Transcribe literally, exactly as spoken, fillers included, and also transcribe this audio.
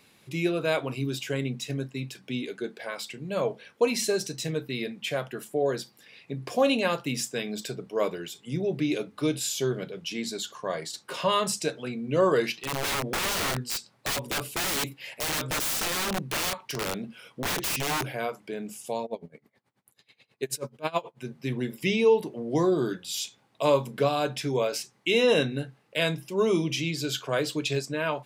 deal of that when he was training Timothy to be a good pastor. No. What he says to Timothy in chapter four is, in pointing out these things to the brothers, you will be a good servant of Jesus Christ, constantly nourished in the words of the faith and of the sound doctrine which you have been following. It's about the, the revealed words of God to us in and through Jesus Christ, which has now